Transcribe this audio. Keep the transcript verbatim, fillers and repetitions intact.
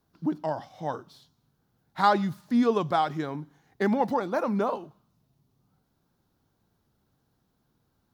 with our hearts, how you feel about him, and more importantly, let him know.